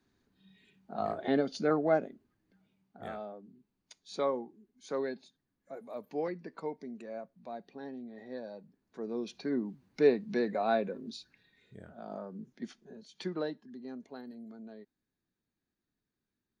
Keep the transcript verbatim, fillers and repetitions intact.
uh, and it's their wedding. Yeah. Um, so, so it's uh, avoid the coping gap by planning ahead for those two big, big items. Yeah. Um, it's too late to begin planning when they